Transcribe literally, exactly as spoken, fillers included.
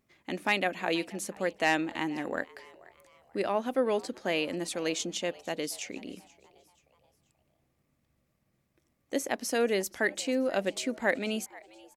and find out how you can support them and their work. We all have a role to play in this relationship that is treaty. This episode is part two of a two-part mini